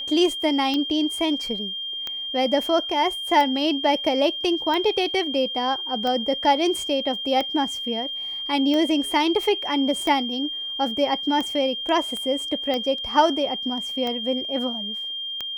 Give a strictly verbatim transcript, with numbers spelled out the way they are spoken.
at least the nineteenth century. Weather forecasts are made by collecting quantitative data about the current state of the atmosphere and using scientific understanding of the atmospheric processes to project how the atmosphere will evolve.